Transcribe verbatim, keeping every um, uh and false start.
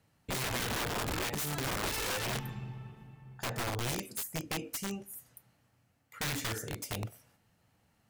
I believe it's the eighteenth. Pretty sure it's eighteenth.